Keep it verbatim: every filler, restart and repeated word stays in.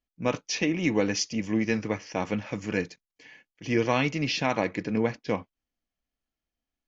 Mae'r teulu welais di flwyddyn ddiwethaf yn hyfryd, felly rhaid i ni siarad gyda nhw eto.